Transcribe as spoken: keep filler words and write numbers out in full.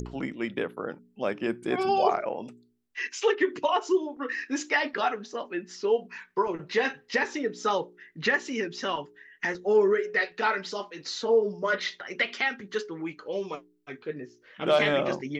completely different. Like it, it's bro, wild. It's like impossible, bro. This guy got himself in so, bro. Je- Jesse himself, Jesse himself has already that got himself in so much. Like, that can't be just a week. Oh my, my goodness, I mean, it can't be just a year.